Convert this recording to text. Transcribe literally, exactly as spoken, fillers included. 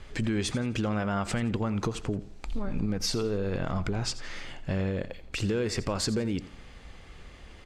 depuis deux semaines, puis là, on avait enfin le droit à une course pour ouais. mettre ça euh, en place. Euh, puis là, il s'est passé ben des